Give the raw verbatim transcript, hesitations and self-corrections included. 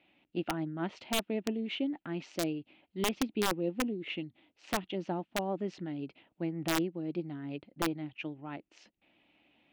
If I must have revolution, I say, let it be a revolution such as our fathers made when they were denied their natural rights.